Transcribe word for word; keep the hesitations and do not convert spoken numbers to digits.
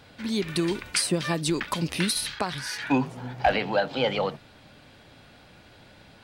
Chablis Hebdo sur Radio Campus Paris. Où avez-vous appris à dire autant ?